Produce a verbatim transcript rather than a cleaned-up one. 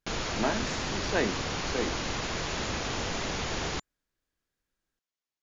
Mas, isso aí, isso aí.